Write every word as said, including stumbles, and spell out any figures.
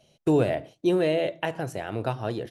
对，因为 Icon C M 刚好也是